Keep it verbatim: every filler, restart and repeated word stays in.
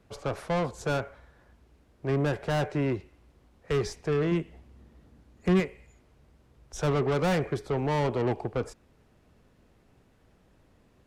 La nostra forza nei mercati esteri e salvaguardare in questo modo l'occupazione.